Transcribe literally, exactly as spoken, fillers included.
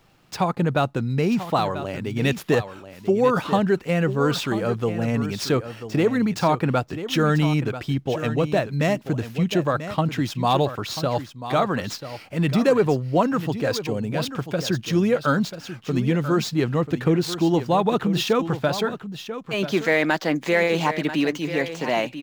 talking about the Mayflower about landing, the and it's the four hundredth anniversary of the landing. And so today we're going to be talking about the journey, the people, and what that meant for the future of our country's model for self-governance. And to do that, we have a wonderful guest joining us, Professor Julia Ernst from the University of North Dakota School of Law. Welcome to the show, Professor. Thank you very much. I'm very happy to be with you here today.